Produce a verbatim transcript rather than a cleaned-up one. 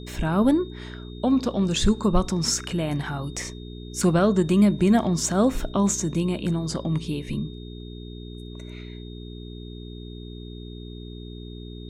vrouwen, om te onderzoeken wat ons klein houdt. Zowel de dingen binnen onszelf als de dingen in onze omgeving.